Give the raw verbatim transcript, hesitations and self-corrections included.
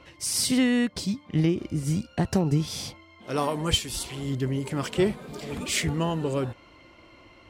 ceux qui les y attendaient. Alors moi je suis Dominique Marquet, je suis membre